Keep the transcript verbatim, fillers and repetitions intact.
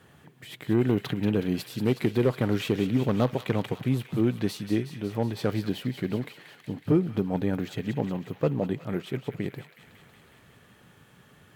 puisque le tribunal avait estimé que dès lors qu'un logiciel est libre, n'importe quelle entreprise peut décider de vendre des services dessus, que donc on peut demander un logiciel libre, mais on ne peut pas demander un logiciel propriétaire.